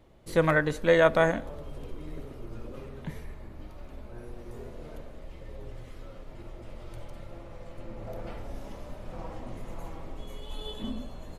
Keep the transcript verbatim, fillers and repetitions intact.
इससे हमारा डिस्प्ले जाता है।